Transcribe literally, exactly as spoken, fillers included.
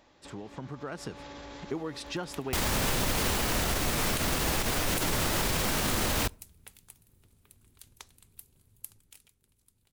tool from Progressive. It works just the way